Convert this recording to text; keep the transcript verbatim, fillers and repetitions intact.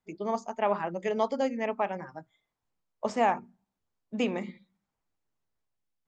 si tú no vas a trabajar, no quiero, no te doy dinero para nada. O sea, dime.